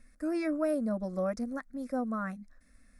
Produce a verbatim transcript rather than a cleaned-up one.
Go your way, noble lord, and let me go mine.